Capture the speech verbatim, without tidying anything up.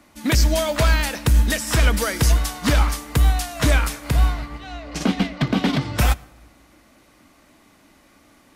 Miss Worldwide, let's celebrate. Yeah, yeah.